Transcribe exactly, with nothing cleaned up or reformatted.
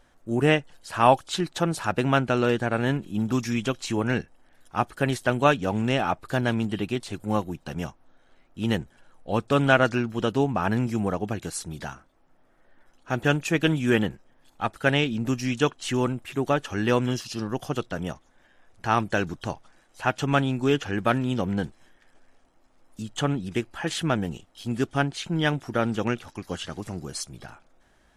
올해 사억 칠천사백만 달러에 달하는 인도주의적 지원을 아프가니스탄과 영내 아프간 난민들에게 제공하고 있다며 이는 어떤 나라들보다도 많은 규모라고 밝혔습니다. 한편 최근 유엔은 아프간의 인도주의적 지원 필요가 전례 없는 수준으로 커졌다며 다음 달부터 사천만 인구의 절반이 넘는 이천이백팔십만 명이 긴급한 식량 불안정을 겪을 것이라고 경고했습니다.